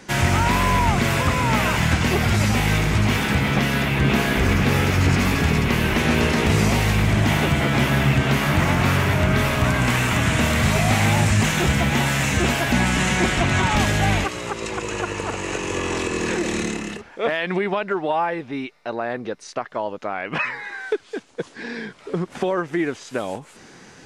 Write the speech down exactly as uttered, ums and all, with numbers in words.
And we wonder why the Elan gets stuck all the time. Four feet of snow.